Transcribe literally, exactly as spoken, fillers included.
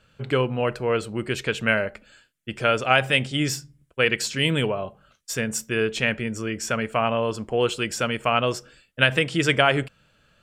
would go more towards Łukasz Kaczmarek, because I think he's played extremely well since the Champions League semifinals and Polish League semifinals. And I think he's a guy who